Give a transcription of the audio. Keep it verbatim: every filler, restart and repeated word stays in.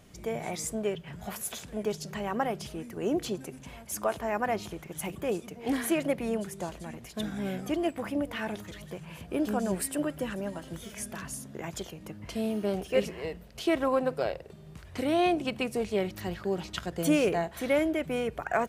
Тэ арьсан дээр хувцлалтан дээр чинь та ямар ажил хийдэг вэ? Эмч хийдэг. Эсвэл та ямар ажил хийдэг? Цагдаа хийдэг. Сэрнэ би ийм хүмүүстэй олмоор байдаг ч юм. Тэрнэр бүх юмыг тааруулах хэрэгтэй. Энэ болохоор нөө өсчингүүдийн хамгийн гол нь хийх ёстой ажил гэдэг. Тийм байна. Тэгэхээр тэгэхээр нөгөө нэг тренд гэдэг зүйл яригдахаар их өөр болчих гээд байна л да. Тийм. Трендээ би